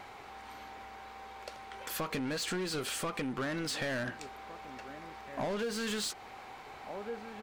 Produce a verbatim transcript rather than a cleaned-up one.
Fucking mysteries of fucking Brandon's hair. All it is is just... All it is is just...